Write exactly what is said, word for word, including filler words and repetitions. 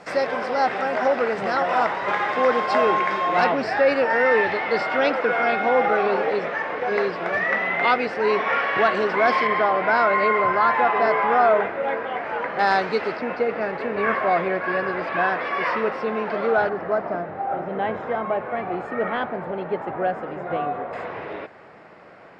Seconds left. Frank Holberg is now up four to two. Wow. Like we stated earlier, the, the strength of Frank Holberg is, is, is obviously what his wrestling is all about, and able to lock up that throw and get the two takedown, two near fall here at the end of this match. We'll see what Simeon can do out of this blood time. It was a nice job by Frank, but you see what happens when he gets aggressive. He's dangerous.